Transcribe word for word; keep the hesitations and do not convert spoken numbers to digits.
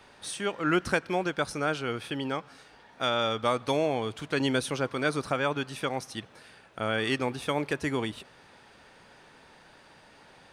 sur le traitement des personnages féminins euh, bah, dans toute l'animation japonaise au travers de différents styles euh, et dans différentes catégories.